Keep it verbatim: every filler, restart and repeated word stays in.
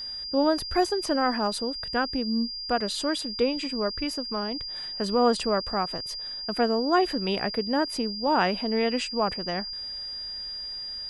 The woman's presence in our household could not be but a source of danger to our peace of mind, as well as to our profits, and for the life of me I could not see why Henrietta should want her there.